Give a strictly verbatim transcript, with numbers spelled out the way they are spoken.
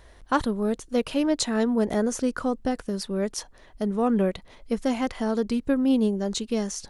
Afterward, there came a time when Annesley called back those words, and wondered if they had held a deeper meaning than she guessed.